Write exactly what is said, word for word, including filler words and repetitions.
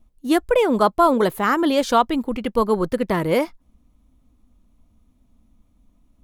எப்படி உங்க அப்பா உங்கள ஃபேமிலியா ஷாப்பிங் கூட்டிட்டு போக ஒத்துக்கிட்டாரு?